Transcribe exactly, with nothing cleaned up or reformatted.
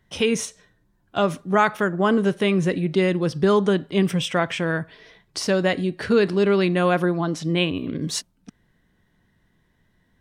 case of Rockford, one of the things that you did was build the infrastructure so that you could literally know everyone's names.